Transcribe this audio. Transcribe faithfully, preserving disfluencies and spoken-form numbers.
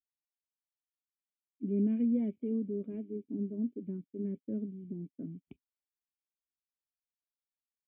Il est marié à Théodora, descendante d'un sénateur byzantin.